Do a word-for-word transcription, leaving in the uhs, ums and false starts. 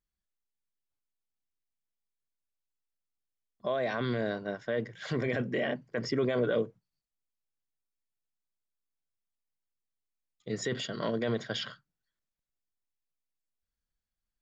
اه يا عم انا فاجر بجد يعني تمثيله جامد قوي. انسبشن اه جامد فشخ.